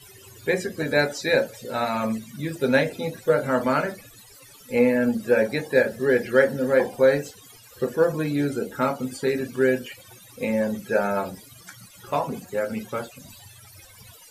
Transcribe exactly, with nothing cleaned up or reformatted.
basically that's it. Um, use the nineteenth fret harmonic and uh, get that bridge right in the right place. Preferably use a compensated bridge, and um, call me if you have any questions.